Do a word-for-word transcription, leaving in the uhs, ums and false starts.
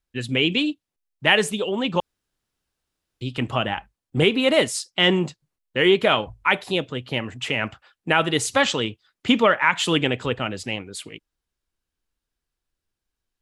Is maybe that is the only goal he can putt at. Maybe it is. And there you go. I can't play Cameron Champ now that especially people are actually going to click on his name this week.